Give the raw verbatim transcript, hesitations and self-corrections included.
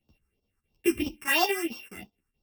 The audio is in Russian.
Ты прикалываешься?